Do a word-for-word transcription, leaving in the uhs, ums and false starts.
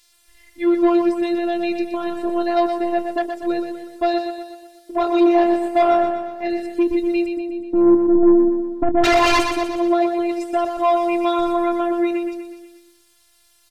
You were going to say that I need to find someone else to have sex with, but what we have is fun, and it's keeping me. I ask someone likely to stop calling me mom, or am I reading?